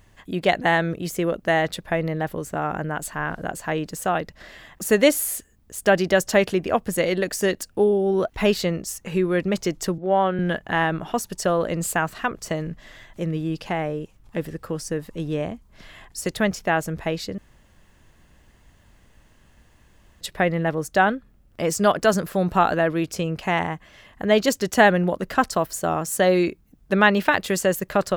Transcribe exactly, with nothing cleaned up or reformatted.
You get them, you see what their troponin levels are, and that's how that's how you decide. So this study does totally the opposite. It looks at all patients who were admitted to one um, hospital in Southampton in the U K over the course of a year. So twenty thousand patients. Troponin levels done. It's not it doesn't form part of their routine care, and they just determine what the cut-offs are. So the manufacturer says the cut-off